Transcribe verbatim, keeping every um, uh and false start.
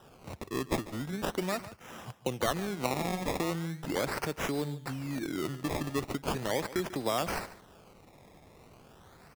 äh, Zivildienst gemacht. Und dann war schon die erste Station, die äh, ein bisschen über vierzig hinausgeht. Du warst?